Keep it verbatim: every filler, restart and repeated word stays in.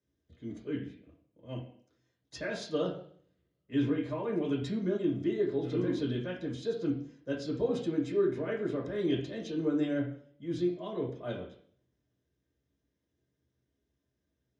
Conclusion. Well, Tesla is recalling more than two million vehicles to fix a defective system that's supposed to ensure drivers are paying attention when they are using autopilot.